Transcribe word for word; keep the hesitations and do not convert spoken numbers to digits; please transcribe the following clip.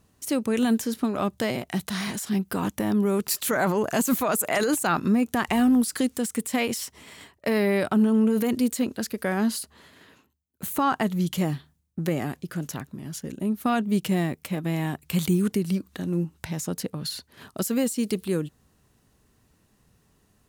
Det er jo på et eller andet tidspunkt opdage, at der er altså en goddamn road to travel, altså for os alle sammen. Ikke? Der er jo nogle skridt, der skal tages, øh, og nogle nødvendige ting, der skal gøres, for at vi kan være i kontakt med os selv. Ikke? For at vi kan, kan, være, kan leve det liv, der nu passer til os. Og så vil jeg sige, at det bliver jo